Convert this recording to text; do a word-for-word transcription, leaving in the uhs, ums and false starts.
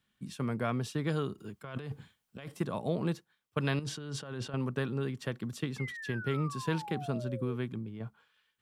som man gør med sikkerhed, gør det rigtigt og ordentligt. På den anden side, så er det så en model ned i ChatGPT, som skal tjene penge til selskabet, sådan, så de kan udvikle mere.